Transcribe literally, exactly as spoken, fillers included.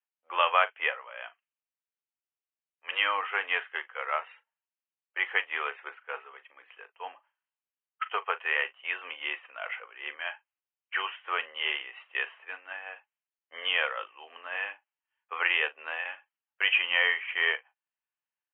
Глава первая. Мне уже несколько раз приходилось высказывать мысль о том, что патриотизм есть в наше время чувство неестественное, неразумное, вредное, причиняющее